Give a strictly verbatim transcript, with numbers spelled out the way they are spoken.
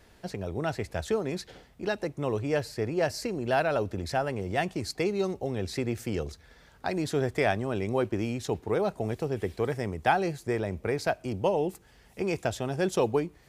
en algunas estaciones y la tecnología sería similar a la utilizada en el Yankee Stadium o en el Citi Fields. A inicios de este año, el N Y P D hizo pruebas con estos detectores de metales de la empresa Evolve en estaciones del subway